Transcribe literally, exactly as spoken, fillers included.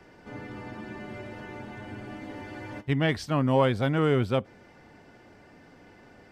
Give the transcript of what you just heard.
He makes no noise. I knew he was up.